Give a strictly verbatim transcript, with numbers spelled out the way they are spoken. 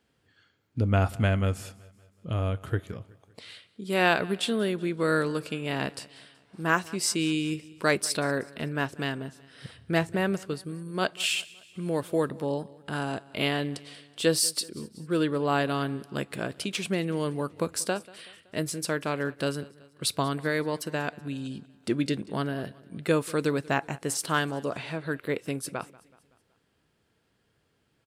the Math Mammoth uh, curriculum? Yeah, originally we were looking at Math U C, Bright Start, and Math Mammoth. Math Mammoth was much more affordable uh, and just really relied on like a teacher's manual and workbook stuff. And since our daughter doesn't respond very well to that, we we didn't want to go further with that at this time, although I have heard great things about